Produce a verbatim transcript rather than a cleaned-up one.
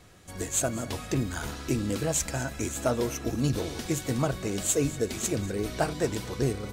de Sana Doctrina en Nebraska, Estados Unidos, este martes seis de diciembre, tarde de poder,